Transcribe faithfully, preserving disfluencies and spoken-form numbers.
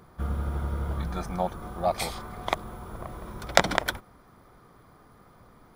it does not rattle.